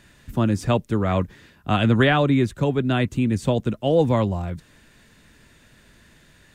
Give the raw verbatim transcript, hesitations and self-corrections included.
Fund has helped her out. Uh, and the reality is COVID nineteen has halted all of our lives.